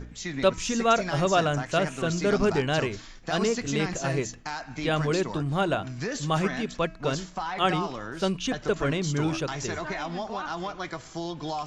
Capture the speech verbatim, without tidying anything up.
तपशीलवार अहवालांचा संदर्भ देणारे अनेक लेख आहेत, त्यामुळे तुम्हाला माहिती पटकन आणि संक्षिप्तपणे मिळू शकते.